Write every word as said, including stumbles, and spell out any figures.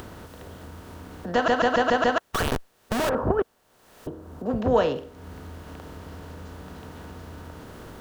Давай, давай, давай, давай. Мой хуй в убой.